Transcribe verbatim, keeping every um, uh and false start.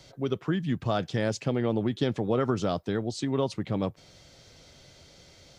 with a preview podcast coming on the weekend for whatever's out there. We'll see what else we come up